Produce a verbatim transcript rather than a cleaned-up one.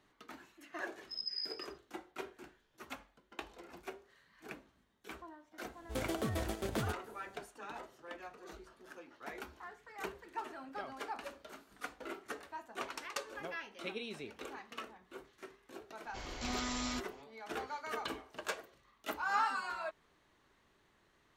Come on, just stop right after she's complete, right? Honestly, I don't think go, Dylan, go, Dylan, go. Faster. Faster like I did. Take it easy. Take your time, take your time. Go fast. There you go, go, go, go, go. Oh!